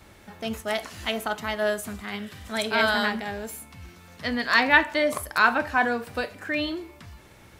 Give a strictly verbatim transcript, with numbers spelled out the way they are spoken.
Thanks, Whit. I guess I'll try those sometime and let you guys um, know how it goes. And then I got this avocado foot cream.